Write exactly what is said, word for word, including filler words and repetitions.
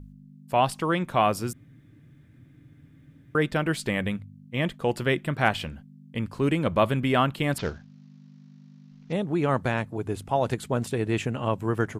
fostering causes, great understanding, and cultivate compassion, including above and beyond cancer. And we are back with this Politics Wednesday edition of River to